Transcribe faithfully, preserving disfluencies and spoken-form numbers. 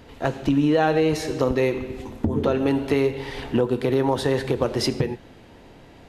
Actividades donde puntualmente lo que queremos es que participen